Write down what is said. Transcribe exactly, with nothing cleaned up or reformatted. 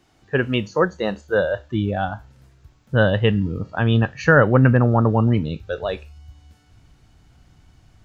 could have made Swords Dance the the uh, the hidden move. I mean, sure, it wouldn't have been a one to one remake, but like,